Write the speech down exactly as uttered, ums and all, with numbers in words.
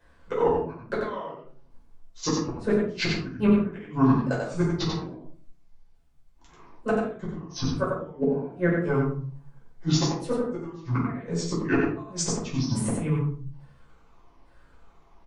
Oh my god. Such Here we go. His thoughts are the most dramatic. It's the same.